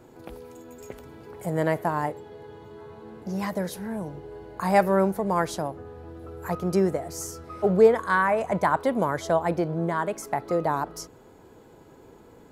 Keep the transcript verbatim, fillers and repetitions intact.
And then I thought, yeah, there's room. I have room for Marshall. I can do this. When I adopted Marshall, I did not expect to adopt